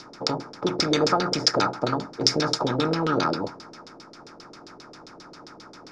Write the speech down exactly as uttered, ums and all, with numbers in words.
Tutti gli elefanti scappano e si nascondono in un lago.